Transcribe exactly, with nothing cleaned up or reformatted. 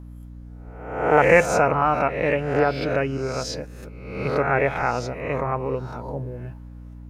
La terza armata era in viaggio da Ilraset e tornare a casa era una volontà comune.